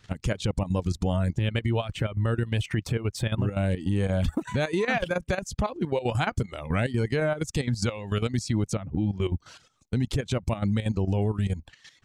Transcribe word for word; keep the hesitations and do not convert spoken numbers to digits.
Uh, catch up on Love Is Blind. Yeah, maybe watch uh, Murder Mystery two with Sandler. Right, yeah. that, yeah, that that's probably what will happen, though, right? You're like, yeah, this game's over. Let me see what's on Hulu. Let me catch up on Mandalorian.